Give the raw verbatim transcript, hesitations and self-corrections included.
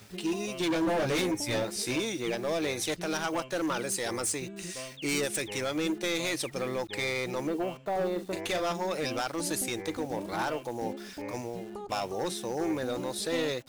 Aquí llegando a Valencia, sí, llegando a Valencia están las aguas termales, se llama así, y efectivamente es eso, pero lo que no me gusta de eso es que abajo el barro se siente como raro, como, como baboso, húmedo, no sé,